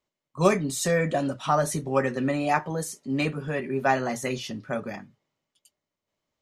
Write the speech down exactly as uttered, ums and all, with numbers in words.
Gordon served on the policy board of the Minneapolis Neighborhood Revitalization Program.